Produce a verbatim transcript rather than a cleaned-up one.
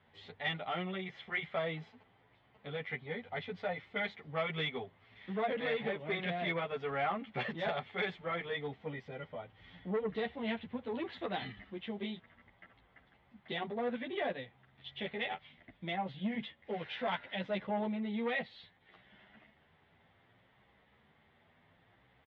and only three-phase electric ute. I should say first road legal. Road there legal. There have been okay. a few others around, but yep. uh, first road legal, fully certified. We'll definitely have to put the links for that, which will be down below the video there. Just check it out. Mau's ute, or truck as they call them in the U S.